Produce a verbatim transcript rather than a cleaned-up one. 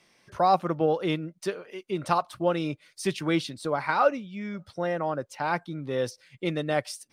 profitable in to, in top twenty situations. So how do you plan on attacking this in the next